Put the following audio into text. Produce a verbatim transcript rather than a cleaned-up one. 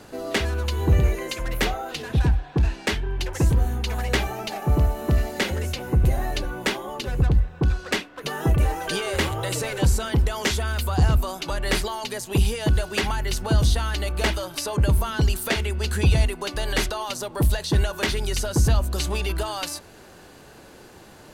As we hear that we might as well shine together. So divinely fated, we created within the stars, a reflection of a genius herself, cause we the gods.